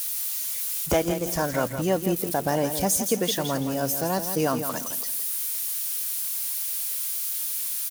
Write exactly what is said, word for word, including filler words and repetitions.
دلیلتان را بیابید و برای کسی که به شما نیاز دارد قیام کنید.